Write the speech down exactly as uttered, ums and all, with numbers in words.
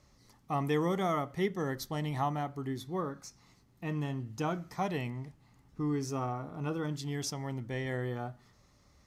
Um, they wrote out a paper explaining how MapReduce works, and then Doug Cutting, who is uh, another engineer somewhere in the Bay Area,